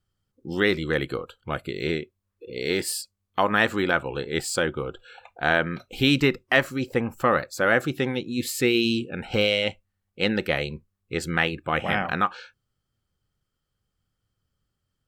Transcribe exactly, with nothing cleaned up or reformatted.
really, really good. Like it, it it's on every level. It is so good. Um, he did everything for it. So everything that you see and hear in the game is made by wow. him. And I,